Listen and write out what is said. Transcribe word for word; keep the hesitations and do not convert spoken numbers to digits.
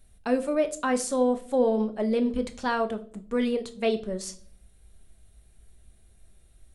Over it I saw form a limpid cloud of the brilliant vapours.